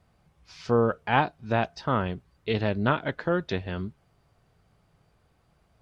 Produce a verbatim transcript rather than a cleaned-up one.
For at that time it had not occurred to him